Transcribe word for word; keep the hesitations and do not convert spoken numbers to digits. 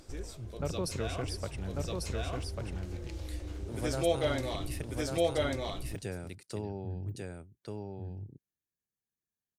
There was Russia's fajne, there was Russia's fajne. But there's more going on. But there's more going on.